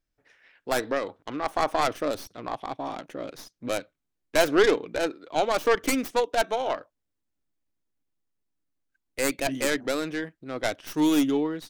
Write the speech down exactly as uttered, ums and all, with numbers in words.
Like, bro, I'm not five five, trust. I'm not five five, trust. But that's real. That all my short kings float that bar. It got yeah. Eric Bellinger, you know, got Truly Yours.